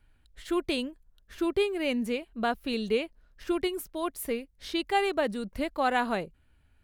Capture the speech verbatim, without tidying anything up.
Shooting, shooting রেঞ্জে বা ফিল্ডে, শ্যুটিং স্পোর্টসে, শিকারে বা যুদ্ধে করা হয়।